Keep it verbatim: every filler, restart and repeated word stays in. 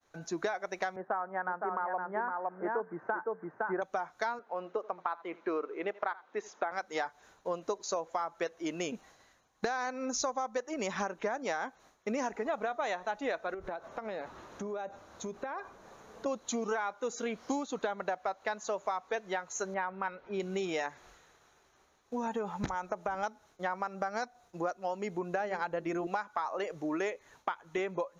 Dan juga ketika misalnya nanti malamnya, nanti malamnya itu bisa itu bisa direbahkan untuk tempat tidur. Ini praktis banget ya untuk sofa bed ini. Dan sofa bed ini harganya, ini harganya berapa ya? Tadi ya baru datang ya, dua juta tujuh ratus ribu sudah mendapatkan sofa bed yang senyaman ini ya. Waduh, mantep banget, nyaman banget buat momi bunda yang ada di rumah, Pak Le, Bule, Pak De, Mbok